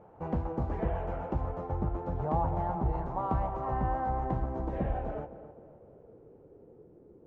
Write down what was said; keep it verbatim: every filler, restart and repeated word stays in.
Your hand in my hand.